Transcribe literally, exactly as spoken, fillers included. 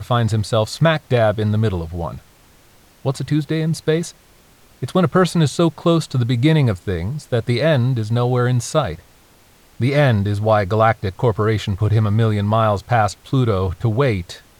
finds himself smack dab in the middle of one. What's a Tuesday in space? It's when a person is so close to the beginning of things that the end is nowhere in sight. The end is why Galactic Corporation put him a million miles past Pluto to wait